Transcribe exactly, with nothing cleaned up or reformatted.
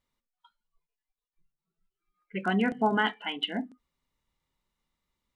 Click on your Format Painter